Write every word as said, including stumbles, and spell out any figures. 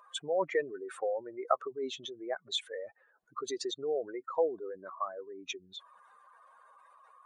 to more generally form in the upper regions of the atmosphere because it is normally colder in the higher regions.